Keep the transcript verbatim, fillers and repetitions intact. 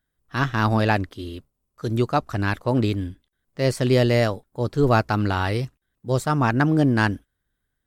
หาหาร้อยล้านกีบขึ้นอยู่กับขนาดของดินแต่เฉลี่ยแล้วก็ถือว่าต่ำหลายบ่สามารถนำเงินนั้น